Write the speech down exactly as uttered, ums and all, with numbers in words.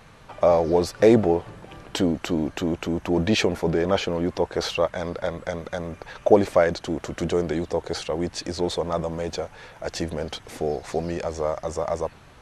uh, was able to, to, to, to, to audition for the National Youth Orchestra and, and, and, and qualified to, to, to join the Youth Orchestra, which is also another major achievement for, for me as a, as a, as a